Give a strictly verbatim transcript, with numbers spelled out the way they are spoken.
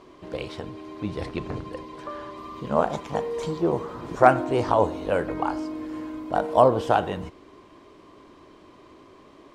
patient, we just give them that. You know, I cannot tell you frankly how hard it was, but all of a sudden,